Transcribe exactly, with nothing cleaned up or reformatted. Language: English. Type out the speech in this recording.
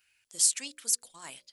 The street was quiet.